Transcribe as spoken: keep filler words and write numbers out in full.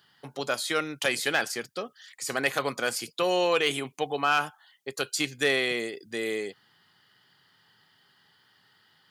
computación tradicional, ¿cierto? Que se maneja con transistores y un poco más estos chips de... de